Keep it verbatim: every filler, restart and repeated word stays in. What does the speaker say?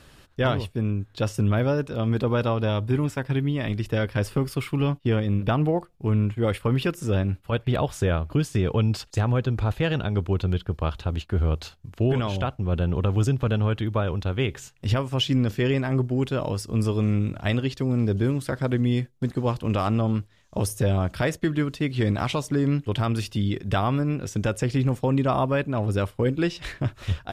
Ja, Hallo. Ich bin Justin Maywald, äh, Mitarbeiter der Bildungsakademie, eigentlich der Kreisvolkshochschule hier in Bernburg. Und ja, ich freue mich, hier zu sein. Freut mich auch sehr. Grüß Sie. Und Sie haben heute ein paar Ferienangebote mitgebracht, habe ich gehört. Wo genau. starten wir denn oder wo sind wir denn heute überall unterwegs? Ich habe verschiedene Ferienangebote aus unseren Einrichtungen der Bildungsakademie mitgebracht, unter anderem aus der Kreisbibliothek hier in Aschersleben. Dort haben sich die Damen, es sind tatsächlich nur Frauen, die da arbeiten, aber sehr freundlich,